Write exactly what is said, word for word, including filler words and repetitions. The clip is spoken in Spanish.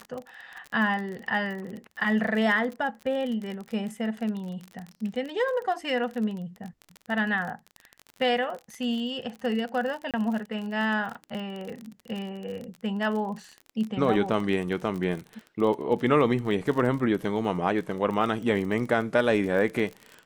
al, al, al real papel de lo que es ser feminista. ¿Entiendes? Yo no me considero feminista, para nada. Pero sí estoy de acuerdo que la mujer tenga, eh, eh, tenga voz y tenga No, yo voz. también, yo también. Lo, opino lo mismo. Y es que, por ejemplo, yo tengo mamá, yo tengo hermanas, y a mí me encanta la idea de que